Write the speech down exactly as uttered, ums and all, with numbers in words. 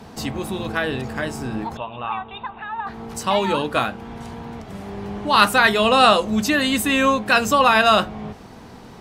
起步速度开始开始狂拉，超有感！哇塞，有了五阶的 E C U， 感受来了！